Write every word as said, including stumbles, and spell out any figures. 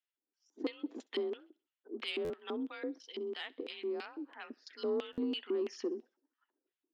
Since then, their numbers in that area have slowly risen.